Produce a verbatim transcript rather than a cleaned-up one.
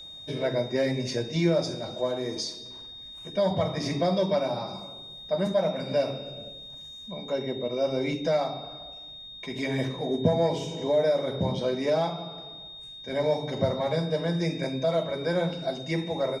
Una cantidad de iniciativas en las cuales estamos participando para también para aprender. Nunca hay que perder de vista que quienes ocupamos lugares de responsabilidad tenemos que permanentemente intentar aprender al, al tiempo que